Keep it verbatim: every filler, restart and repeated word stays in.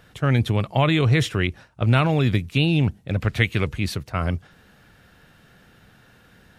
turn into an audio history of not only the game in a particular piece of time,